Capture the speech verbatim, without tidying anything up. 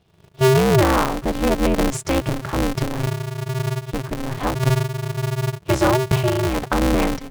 He knew now that he had made a mistake in coming to night. He could not help it. His own pain had unmanned him.